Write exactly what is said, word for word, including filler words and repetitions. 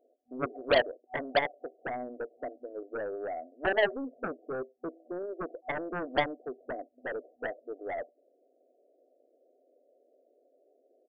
regret it. And that's a sign that something is very wrong. When I researched it, it seems it's under one percent that express regret.